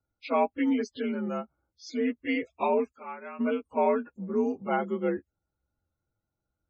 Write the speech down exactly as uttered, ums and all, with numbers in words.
shopping ലിസ്റ്റിൽ നിന്ന് sleepy owl caramel called Bru ബാഗുകൾ,